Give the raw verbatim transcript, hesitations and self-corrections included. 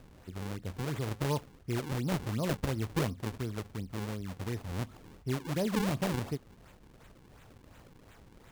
de comunicación y sobre todo eh, la imagen, ¿no? La proyección, que eso es lo que entiendo interesa, ¿no? Eh, Irai Manzano,